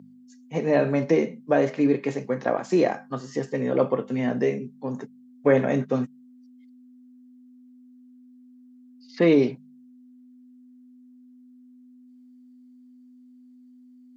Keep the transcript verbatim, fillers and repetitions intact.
generalmente va a describir que se encuentra vacía. No sé si has tenido la oportunidad de encontrar. Bueno, entonces, sí,